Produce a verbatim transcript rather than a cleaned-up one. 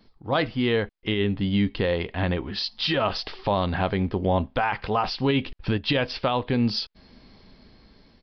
right here in the U K, and it was just fun having the one back last week for the Jets Falcons.